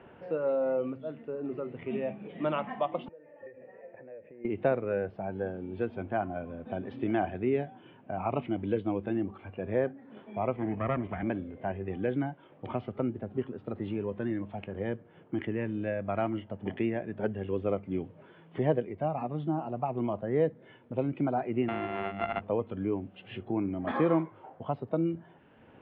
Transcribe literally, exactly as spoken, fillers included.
مساله الوزاره الداخليه منعت سبعطاش. احنا في اطار ساعه الجلسه نتاعنا تاع الاستماع هذه عرفنا باللجنه الوطنيه لمكافحه الارهاب وعرفنا ببرامج العمل تاع هذه اللجنه وخاصه بتطبيق الاستراتيجيه الوطنيه لمكافحه الارهاب من خلال برامج تطبيقيه اللي تعدها الوزارات اليوم. في هذا الاطار عرجنا على بعض المعطيات مثلا كما العائدين التوتر اليوم باش يكون مصيرهم وخاصه